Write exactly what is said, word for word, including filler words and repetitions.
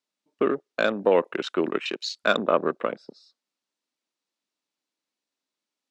and Barker scholarships and other prizes.